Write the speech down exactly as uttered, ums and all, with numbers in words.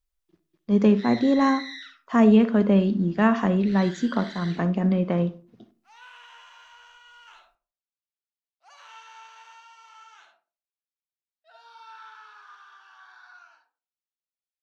你哋快啲啦!太爺佢哋而家喺荔枝角站等緊你哋